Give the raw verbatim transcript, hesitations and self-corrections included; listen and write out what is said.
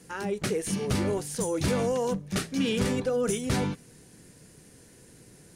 相手そよそよ緑の